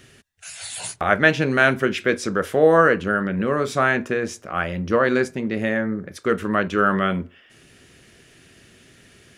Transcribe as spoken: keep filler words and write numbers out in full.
I've mentioned Manfred Spitzer before, a German neuroscientist. I enjoy listening to him. It's good for my German.